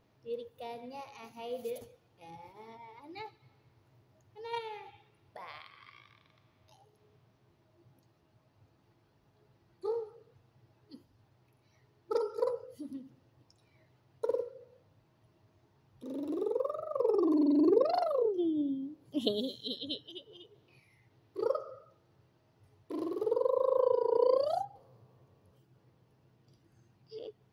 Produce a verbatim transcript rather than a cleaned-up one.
Tirikannya ahaydı. Ana. Ana. Ba. Hehehe